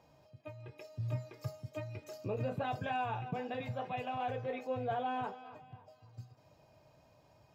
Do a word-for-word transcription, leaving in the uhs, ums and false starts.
मग जसं आपल्या पंढरीचा पहिला वारकरी कोण झाला,